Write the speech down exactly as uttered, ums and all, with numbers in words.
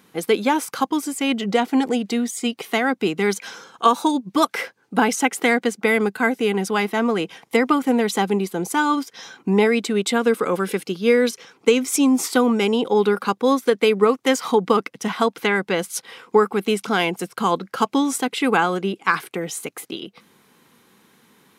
is that, yes, couples this age definitely do seek therapy. There's a whole book by sex therapist Barry McCarthy and his wife Emily. They're both in their seventies themselves, married to each other for over fifty years. They've seen so many older couples that they wrote this whole book to help therapists work with these clients. It's called Couples Sexuality After sixty.